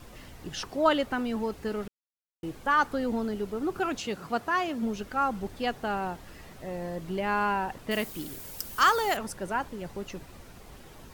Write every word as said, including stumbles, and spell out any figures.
І в школі там його тероризували, і тато його не любив. Ну, коротше, хватає в мужика букета е, для терапії. Але розказати я хочу